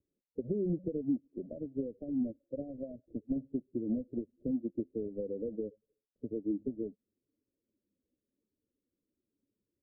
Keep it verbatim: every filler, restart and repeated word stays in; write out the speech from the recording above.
To były mikrowiski, bardzo fajna sprawa, szesnaście kilometrów spędu rowerowego przechodzącego